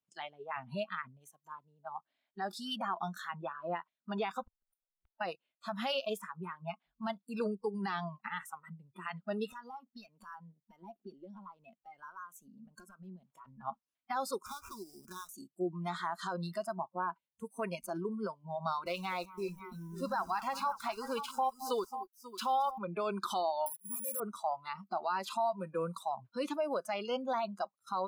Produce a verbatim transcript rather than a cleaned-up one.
หลายๆอย่างให้อ่านในสัปดาห์นี้เนาะแล้วที่ดาวอังคารย้ายอ่ะมันย้ายเข้าไปทำให้ไอ้สามอย่างเนี้ยมันอีลุงตุงนางอ่ะสัมพันธ์ถึงกันมันมีการแลกเปลี่ยนกันแต่แลกเปลี่ยนเรื่องอะไรเนี่ยแต่ละราศีมันก็จะไม่เหมือนกันเนาะดาวศุกร์เข้าสู่ราศีกุมนะคะคราวนี้ก็จะบอกว่าทุกคนเนี่ยจะลุ่มหลงมัวเมาได้ง่ายขึ้นคือแบบว่าถ้าชอบใครก็คือชอบสุดชอบเหมือนโดนของไม่ได้โดนของนะแต่ว่าชอบเหมือนโดนของเฮ้ยทำไมหัวใจเล่นแรงกับเขา